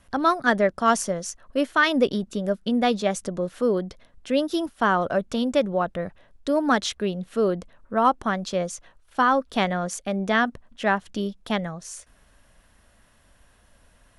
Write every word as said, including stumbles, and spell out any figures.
Among other causes, we find the eating of indigestible food, drinking foul or tainted water, too much green food, raw punches, foul kennels, and damp, drafty kennels.